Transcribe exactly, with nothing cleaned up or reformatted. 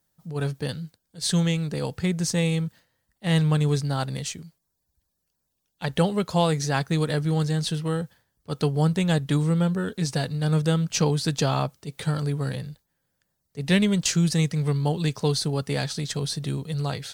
would have been, assuming they all paid the same and money was not an issue. I don't recall exactly what everyone's answers were, but the one thing I do remember is that none of them chose the job they currently were in. They didn't even choose anything remotely close to what they actually chose to do in life.